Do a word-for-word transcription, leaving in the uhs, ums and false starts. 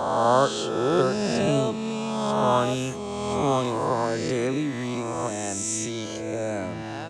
thirteen, twenty, twenty-one,